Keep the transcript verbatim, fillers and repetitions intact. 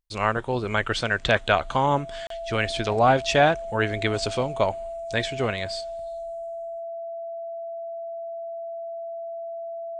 and articles at micro center tech dot com. Join us through the live chat or even give us a phone call. Thanks for joining us.